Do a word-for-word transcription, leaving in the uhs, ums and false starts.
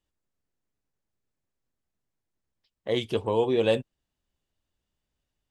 Ey, qué juego violento.